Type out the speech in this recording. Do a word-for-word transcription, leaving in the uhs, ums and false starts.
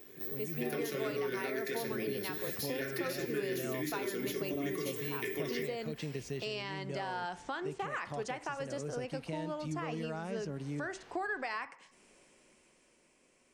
His peers going to hire former Indianapolis Colts coach who was fired midway through this past season. And uh, fun fact, which I thought was just like a cool little tie, he was the first quarterback